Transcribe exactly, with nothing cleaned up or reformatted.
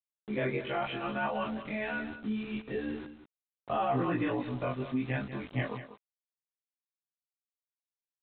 we got to get Josh in on that one, and he is uh, really dealing with some stuff this weekend, so we can't record.